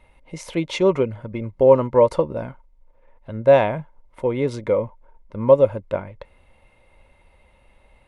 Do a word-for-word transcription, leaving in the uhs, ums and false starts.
His three children had been born and brought up there, and there, four years ago, the mother had died.